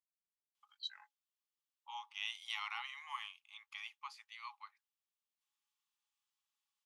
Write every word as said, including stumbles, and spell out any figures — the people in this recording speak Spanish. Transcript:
Atención. Ok, y ahora mismo, ¿en, en qué dispositivo pues